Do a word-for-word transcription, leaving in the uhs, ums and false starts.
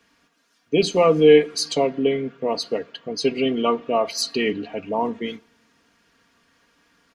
This was a startling prospect, considering Lovecraft's tale had long been